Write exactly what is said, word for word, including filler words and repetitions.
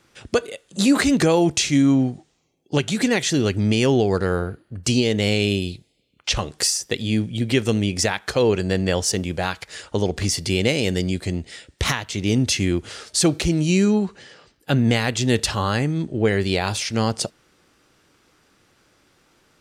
But you can go to, like, you can actually like mail order D N A chunks that you you give them the exact code, and then they'll send you back a little piece of D N A, and then you can patch it into. So can you imagine a time where the astronauts